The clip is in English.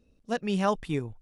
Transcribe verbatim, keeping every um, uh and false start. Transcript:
Let me help you.